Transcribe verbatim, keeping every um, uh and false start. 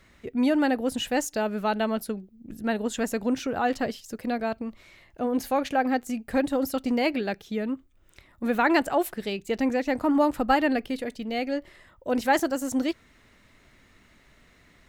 Mir und meiner großen Schwester, wir waren damals so, meine große Schwester Grundschulalter, ich so Kindergarten, äh, uns vorgeschlagen hat, sie könnte uns doch die Nägel lackieren. Und wir waren ganz aufgeregt. Sie hat dann gesagt, ja, komm morgen vorbei, dann lackiere ich euch die Nägel. Und ich weiß noch, dass es ein richtig